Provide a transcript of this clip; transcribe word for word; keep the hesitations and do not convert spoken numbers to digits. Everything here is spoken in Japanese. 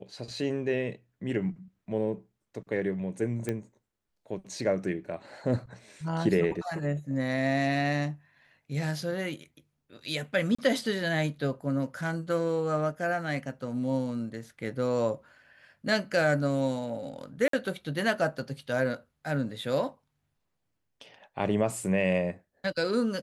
写真で見るものとかよりも全然こう違うというか ああ、綺そう麗でした。なんですね。いや、それ、いやっぱり見た人じゃないと、この感動はわからないかと思うんですけど、なんかあの、出る時と出なかった時とある、あるんでしょ？ありますね。なんか運が、